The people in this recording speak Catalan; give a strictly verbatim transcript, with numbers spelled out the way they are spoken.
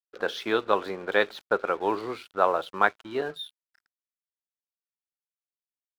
vegetació dels indrets pedregosos de les Màquies